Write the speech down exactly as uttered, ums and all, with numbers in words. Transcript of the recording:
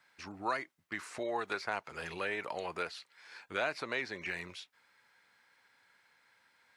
right before this happened. They laid all of this. That's amazing, James.